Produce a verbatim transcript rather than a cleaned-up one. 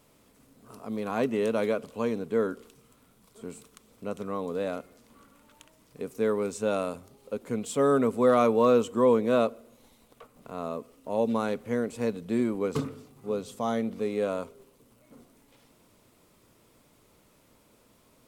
I mean, I did. I got to play in the dirt. There's nothing wrong with that. If there was uh, a concern of where I was growing up, uh, all my parents had to do was was find the uh,